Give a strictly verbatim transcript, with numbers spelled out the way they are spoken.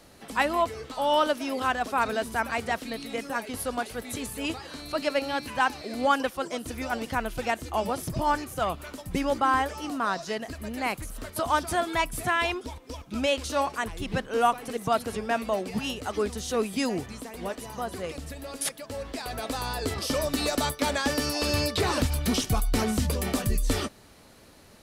I hope all of you had a fabulous time. I definitely did. Thank you so much for T C for giving us that wonderful interview. And we cannot forget our sponsor, B-Mobile Imagine Next. So until next time, make sure and keep it locked to the buzz, because remember, we are going to show you what's buzzing. Show me a bacchanal. Push back and